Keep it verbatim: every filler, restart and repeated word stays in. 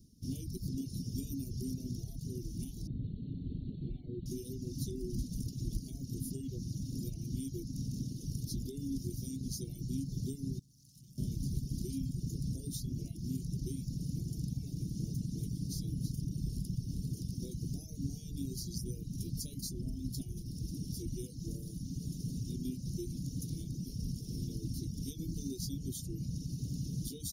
naked and again I'd been on the operator now, and I would be able to, you know, have the freedom that I needed to do the things that I need to do, uh, to be the person that I need to be. Um, I don't even know if I'm making sense. But the bottom line is, is that it takes a long time to get where you need to be. And, you know, to get into this industry, just